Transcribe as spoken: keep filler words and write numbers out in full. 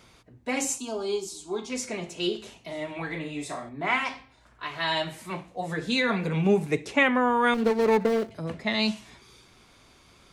The best deal is we're just gonna take and we're gonna use our mat. I have over here, I'm gonna move the camera around a little bit, okay?